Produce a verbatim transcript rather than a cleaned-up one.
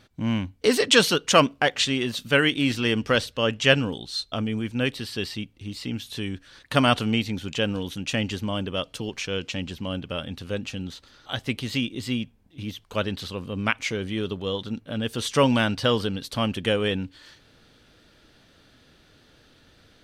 Mm. Is it just that Trump actually is very easily impressed by generals? I mean, we've noticed this. He he seems to come out of meetings with generals and change his mind about torture, change his mind about interventions. I think, is he is he he's quite into sort of a macho view of the world. And, and if a strong man tells him it's time to go in,